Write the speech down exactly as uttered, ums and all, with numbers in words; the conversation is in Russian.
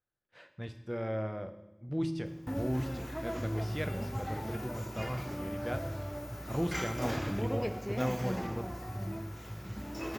Значит, Boosty. Boosty. Это такой сервис, который придумали талантливые ребята. Русский аналог. Куда вы можете вот